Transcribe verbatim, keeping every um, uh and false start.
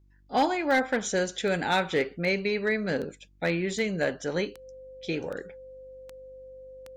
Only references to an object may be removed by using the delete keyword.